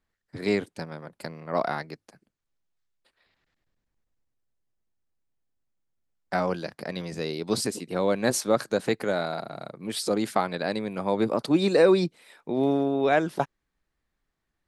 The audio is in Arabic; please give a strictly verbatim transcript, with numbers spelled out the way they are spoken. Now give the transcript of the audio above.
غير تماما، كان رائع جدا. اقول لك انمي زي إيه؟ بص يا سيدي، هو الناس واخده فكره مش ظريفه عن الانمي، ان هو بيبقى طويل قوي والف